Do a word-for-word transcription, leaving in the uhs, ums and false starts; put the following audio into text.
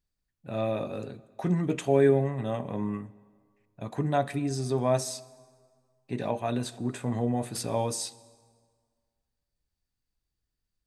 äh, Kundenbetreuung, ne, ähm, äh, Kundenakquise, sowas. Geht auch alles gut vom Homeoffice aus.